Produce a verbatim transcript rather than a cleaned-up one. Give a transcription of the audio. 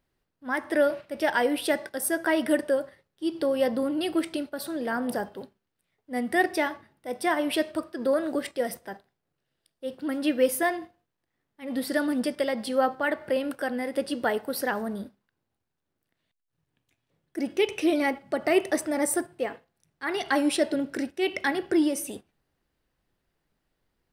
मात्र त्याच्या आयुष्यात असं काही घडतं की तो या दोन्ही गोष्टींपासून लांब जातो. नंतरच्या त्याच्या आयुष्यात फक्त दोन गोष्टी असतात, एक म्हणजे व्यसन आणि दुसरं म्हणजे त्याला जीवापाड प्रेम करणारी त्याची बायको श्रावणी. क्रिकेट खेळण्यात पटाईत असणारा सत्या आणि आयुष्यातून क्रिकेट आणि प्रेयसी